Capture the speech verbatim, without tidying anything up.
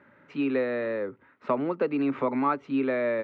sau multe din informațiile